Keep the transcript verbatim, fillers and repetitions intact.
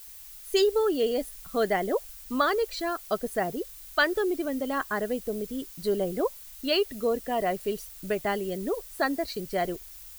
COAS హోదాలో మానెక్షా ఒకసారి పంతొమ్మిది వందల అరవై తొమ్మిది జూలైలో ఎయిత్ గోర్ఖా రైఫిల్స్ బెటాలియన్ను సందర్శించారు.